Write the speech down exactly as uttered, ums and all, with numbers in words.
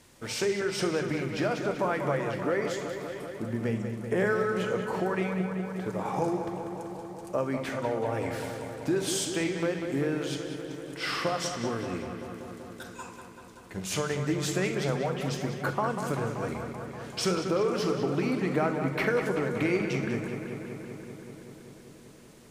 Savior, so that being justified by his grace, would be made heirs according to the hope of eternal life. This statement is trustworthy. Concerning these things, I want you to speak confidently, so that those who have believed in God will be careful to engage in good